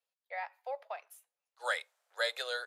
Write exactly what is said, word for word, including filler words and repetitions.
You're at four points. Great. Regular,